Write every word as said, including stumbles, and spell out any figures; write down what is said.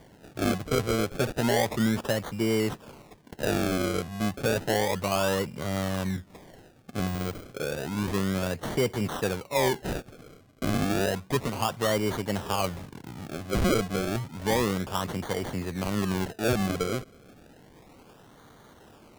uh, because of the systematic news textbooks, uh, be careful about um, uh, using uh, chip instead of oat. Uh, different hot varieties are going to have varying concentrations of manganese or lead.